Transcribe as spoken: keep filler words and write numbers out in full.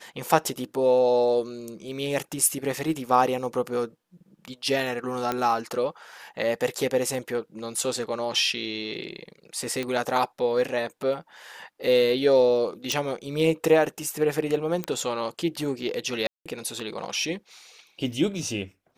Infatti, tipo, mh, i miei artisti preferiti variano proprio di genere l'uno dall'altro, eh, perché per esempio, non so se conosci, se segui la trap o il rap, eh, io, diciamo, i miei tre artisti preferiti del momento sono Kid Yuki e Joliet, che non so se li conosci. Kid Yugi sì.